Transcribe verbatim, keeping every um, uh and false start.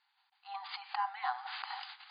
Incitament